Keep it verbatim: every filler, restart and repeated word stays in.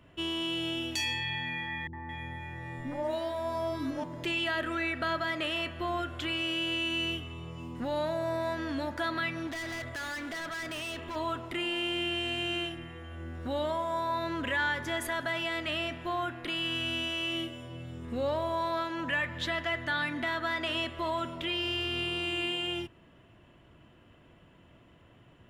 ஓம் முக்தி அருள்பவனே போற்றி. ஓம் முகமண்டல தாண்டவனே போற்றி. ஓம் ராஜசபயனே போற்றி. ஓம் ரட்சக தாண்டவனே போற்றி.